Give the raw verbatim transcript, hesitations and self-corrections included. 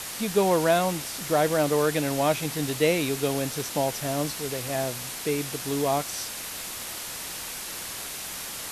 If you go around, drive around Oregon and Washington today, you'll go into small towns where they have Babe the Blue Ox